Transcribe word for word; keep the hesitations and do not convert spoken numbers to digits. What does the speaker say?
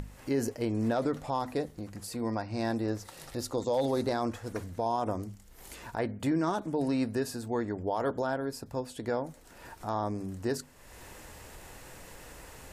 is another pocket. You can see where my hand is. This goes all the way down to the bottom. I do not believe this is where your water bladder is supposed to go. Um, this